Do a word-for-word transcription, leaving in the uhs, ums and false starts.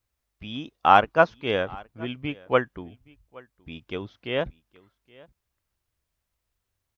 P r का square will be equal to P q square